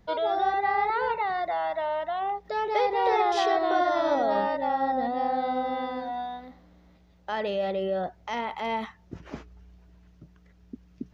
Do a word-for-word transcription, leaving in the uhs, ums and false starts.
Aduh, aduh, eh, eh.